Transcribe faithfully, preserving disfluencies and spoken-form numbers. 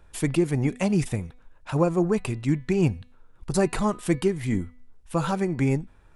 forgiven you anything, however wicked you'd been. But I can't forgive you for having been